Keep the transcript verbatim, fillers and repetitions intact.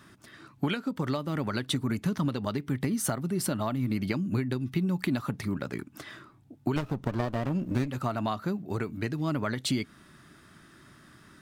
உலக பொருளாதார வளர்ச்சி குறித்த தமது மதிப்பீட்டை சர்வதேச நாணய நிதியம் மீண்டும் பின்னோக்கி நகர்த்தியுள்ளது. உலக பொருளாதாரம் நீண்ட காலமாக ஒரு மெதுவான வளர்ச்சியை